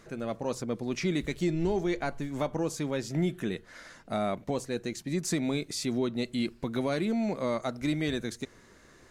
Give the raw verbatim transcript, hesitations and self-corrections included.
На вопросы мы получили. Какие новые от... вопросы возникли а, после этой экспедиции, мы сегодня и поговорим. А, отгремели, так сказать,